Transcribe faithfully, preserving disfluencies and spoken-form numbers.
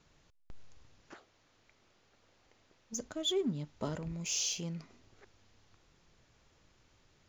закажи мне пару мужчин